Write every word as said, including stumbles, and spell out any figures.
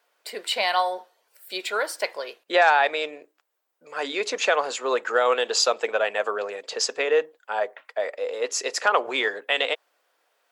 YouTube channel futuristically. Yeah, I mean, my YouTube channel has really grown into something that I never really anticipated. I, I it's it's kind of weird, and it,